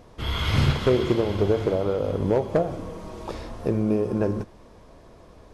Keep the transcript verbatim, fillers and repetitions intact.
تخيل كده وانت داخل على الموقع ان انك